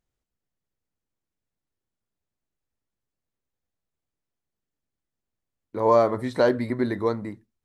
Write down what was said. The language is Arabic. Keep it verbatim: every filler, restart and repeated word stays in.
اللي هو مفيش لعيب بيجيب الاجوان دي.